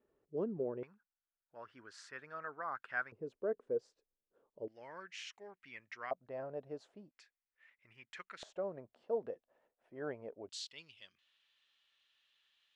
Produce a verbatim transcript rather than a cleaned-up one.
One morning, while he was sitting on a rock having his breakfast, a large scorpion dropped down at his feet, and he took a stone and killed it, fearing it would sting him.